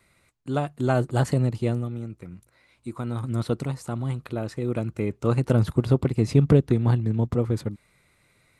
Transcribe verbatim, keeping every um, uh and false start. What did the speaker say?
La- la- las energías no mienten. Y cuando nosotros estamos en clase durante todo ese transcurso, porque siempre tuvimos el mismo profesor,